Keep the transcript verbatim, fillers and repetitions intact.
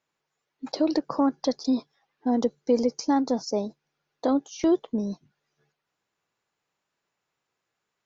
He told the court that he heard Billy Clanton say, "Don't shoot me".